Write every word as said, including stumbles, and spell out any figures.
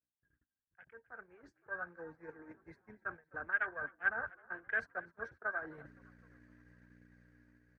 Aquest permís poden gaudir-lo indistintament la mare o el pare en cas que ambdós treballin.